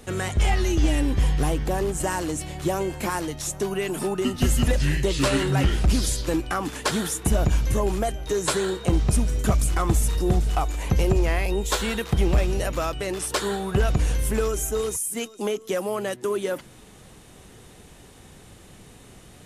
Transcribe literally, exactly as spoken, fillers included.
I'm an alien, like Gonzalez, young college student who didn't just flip the game like Houston. I'm used to promethazine and two cups. I'm screwed up, and you ain't shit if you ain't never been screwed up. Flow so sick, make you wanna throw your